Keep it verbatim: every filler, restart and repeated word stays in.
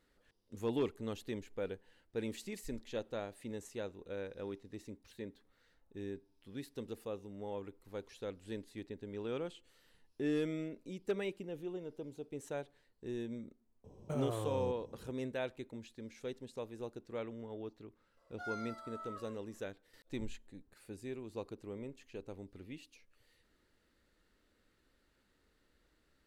valor que nós temos para, para investir, sendo que já está financiado a, a oitenta e cinco por cento uh, tudo isso. Estamos a falar de uma obra que vai custar duzentos e oitenta mil euros. Um, e também aqui na Vila ainda estamos a pensar um, não oh. só remendar, que é como temos feito, mas talvez alcatroar um ou outro arruamento que ainda estamos a analisar. Temos que, que fazer os alcatroamentos que já estavam previstos.